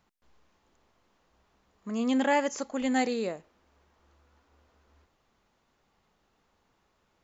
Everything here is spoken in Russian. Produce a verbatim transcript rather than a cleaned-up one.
мне не нравится кулинария